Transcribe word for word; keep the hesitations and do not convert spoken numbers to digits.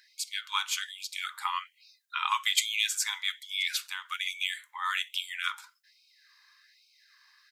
It's been blood sugars dot com. I uh, hope you join us. It's going to be a blast with everybody in there. We're already gearing up.